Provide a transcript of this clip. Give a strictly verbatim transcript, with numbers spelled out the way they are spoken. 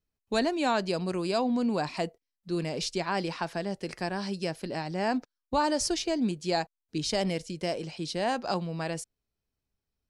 ولم يعد يمر يوم واحد دون اشتعال حفلات الكراهية في الإعلام وعلى السوشيال ميديا بشأن ارتداء الحجاب أو ممارسة